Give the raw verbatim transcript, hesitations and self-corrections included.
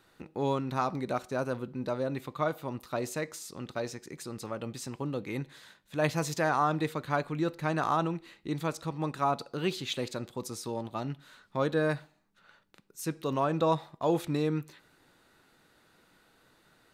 und haben gedacht, ja, da, wird, da werden die Verkäufe um drei Komma sechs und drei Komma sechs X und so weiter ein bisschen runtergehen. Vielleicht hat sich der A M D verkalkuliert, keine Ahnung. Jedenfalls kommt man gerade richtig schlecht an Prozessoren ran. Heute, siebter neunter aufnehmen.